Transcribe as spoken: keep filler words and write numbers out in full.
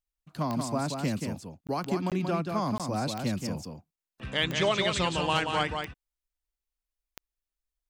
com slash cancel. rocketmoney.com slash cancel. And joining us on the line right